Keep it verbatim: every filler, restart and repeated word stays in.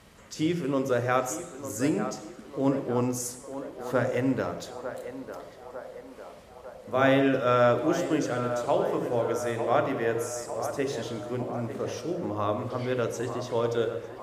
tief in unser Herz sinkt und uns verändert. Weil äh, ursprünglich eine Taufe vorgesehen war, die wir jetzt aus technischen Gründen verschoben haben, haben wir tatsächlich heute